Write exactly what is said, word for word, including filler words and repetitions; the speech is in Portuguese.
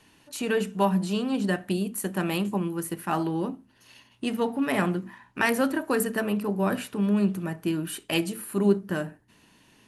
Tiro as bordinhas da pizza também, como você falou, e vou comendo. Mas outra coisa também que eu gosto muito, Matheus, é de fruta.